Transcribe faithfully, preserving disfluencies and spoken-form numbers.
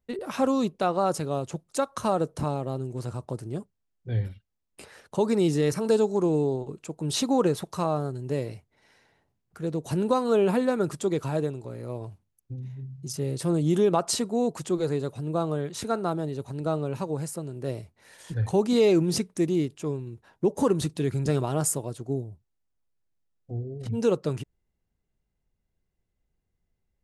하루 있다가 제가 족자카르타라는 곳에 갔거든요. 네. 거기는 이제 상대적으로 조금 시골에 속하는데 그래도 관광을 하려면 그쪽에 가야 되는 거예요. 음, 이제 저는 일을 마치고 그쪽에서 이제 관광을 시간 나면 이제 관광을 하고 했었는데 네. 거기에 음식들이 좀 로컬 음식들이 굉장히 많았어가지고 오, 힘들었던 기...